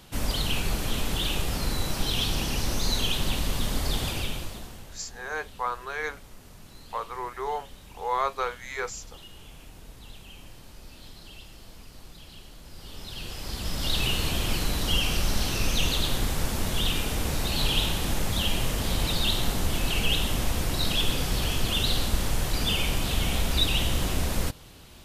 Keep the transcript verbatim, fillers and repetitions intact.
Снять панель под рулем Лада Веста.